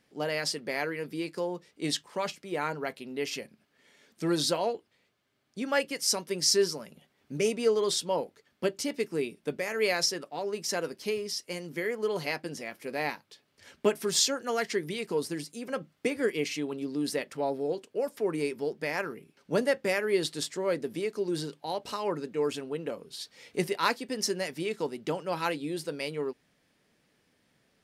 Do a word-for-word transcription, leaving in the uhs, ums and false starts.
lead-acid battery in a vehicle is crushed beyond recognition. The result? You might get something sizzling, maybe a little smoke, but typically the battery acid all leaks out of the case and very little happens after that. But for certain electric vehicles, there's even a bigger issue when you lose that twelve volt or forty-eight volt battery. When that battery is destroyed, the vehicle loses all power to the doors and windows. If the occupants in that vehicle, they don't know how to use the manual